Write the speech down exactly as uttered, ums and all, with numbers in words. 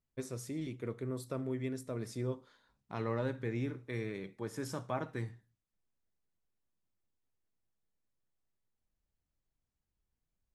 es así y creo que no está muy bien establecido a la hora de pedir eh, pues esa parte.